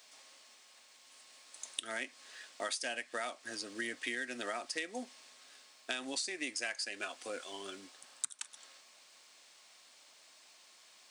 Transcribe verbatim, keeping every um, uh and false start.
Alright, our static route has reappeared in the route table, and we'll see the exact same output on